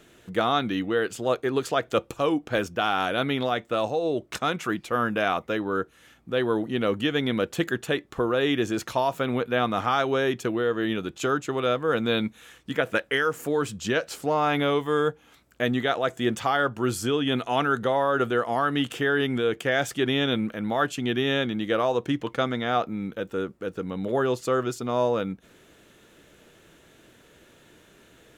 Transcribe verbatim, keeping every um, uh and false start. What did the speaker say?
Gandhi, where it's lo- it looks like the Pope has died. I mean, like the whole country turned out. They were, they were, you know, giving him a ticker tape parade as his coffin went down the highway to wherever, you know, the church or whatever. And then you got the Air Force jets flying over, and you got like the entire Brazilian honor guard of their army carrying the casket in and, and marching it in, and you got all the people coming out and at the at the memorial service and all. And